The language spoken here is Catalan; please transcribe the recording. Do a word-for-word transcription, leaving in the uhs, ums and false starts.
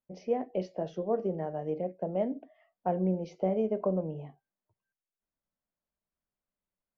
està subordinada directament al Ministeri d'Economia.